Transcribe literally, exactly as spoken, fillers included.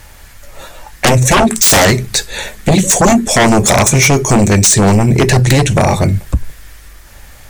Ein Film zeigt, wie früh pornografische Konventionen etabliert waren.